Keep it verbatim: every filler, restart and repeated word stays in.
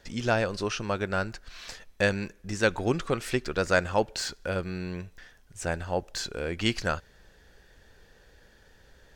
Eli und so schon mal genannt. Ähm, dieser Grundkonflikt oder sein Haupt, ähm, sein Hauptgegner, äh,